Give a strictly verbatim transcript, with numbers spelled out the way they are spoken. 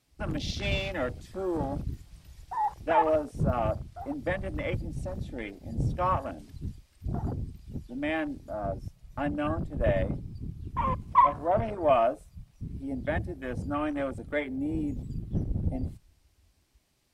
A machine or tool that was uh, invented in the eighteenth century in Scotland. The man uh, is unknown today, but whoever he was, he invented this knowing there was a great need in